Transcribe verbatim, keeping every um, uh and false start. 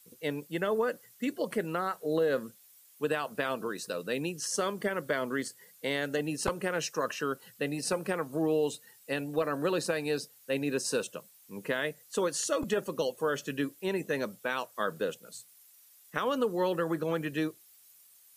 And you know what? People cannot live without boundaries, though. They need some kind of boundaries, and they need some kind of structure. They need some kind of rules. And what I'm really saying is they need a system, okay? So it's so difficult for us to do anything about our business. How in the world are we going to do